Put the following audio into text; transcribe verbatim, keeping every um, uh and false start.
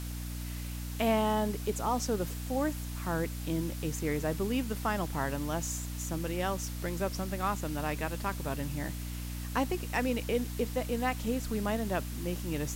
And it's also the fourth part in a series. I believe the final part, unless somebody else brings up something awesome that I got to talk about in here. I think, I mean, in, if that, in that case, we might end up making it a